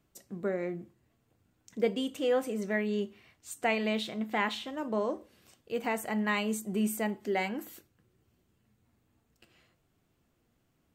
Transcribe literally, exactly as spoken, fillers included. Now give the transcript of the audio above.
bird. The details is very stylish and fashionable. It has a nice decent length.